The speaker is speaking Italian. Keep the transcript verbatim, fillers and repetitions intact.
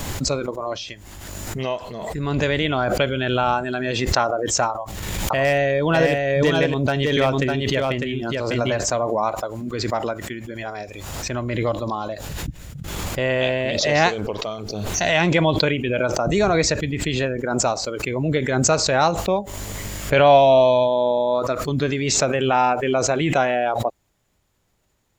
Non so se lo conosci. No, no. Il Monte Velino è proprio nella, nella mia città, da Avezzano. È una delle, delle, una delle montagne delle più alte montagne di Appennini, non so se la terza o la quarta, comunque si parla di più di duemila metri, se non mi ricordo male. È, eh, è, importante. È anche molto ripido in realtà. Dicono che sia più difficile del Gran Sasso, perché comunque il Gran Sasso è alto, però dal punto di vista della, della salita è abbastanza